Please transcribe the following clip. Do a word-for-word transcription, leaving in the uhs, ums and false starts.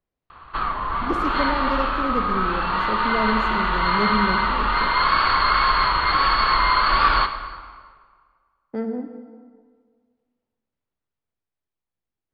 Nasıl yıkamam gerektiğini de bilmiyorum. Mesela kullanmışsınız beni. Ne bilmek gerekiyor? Hı hı.